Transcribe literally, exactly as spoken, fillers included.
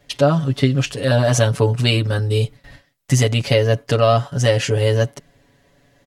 úgyhogy most ezen fogunk végigmenni tizedik helyezettől az első helyezett.